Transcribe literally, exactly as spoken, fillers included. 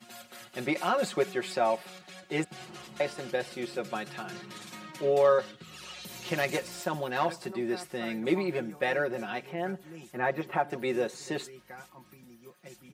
And be honest with yourself, is the highest and best use of my time? Or can I get someone else to do this thing, maybe even better than I can, and I just have to be the assistant?